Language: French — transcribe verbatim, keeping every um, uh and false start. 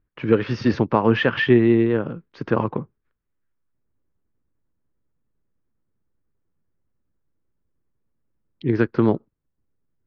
Tu vérifies s'ils sont pas recherchés, euh, et cetera quoi. Exactement.